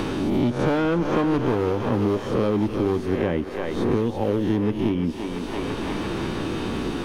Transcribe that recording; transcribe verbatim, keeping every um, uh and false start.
He turned from the door and walked slowly towards the gate, still holding the keys.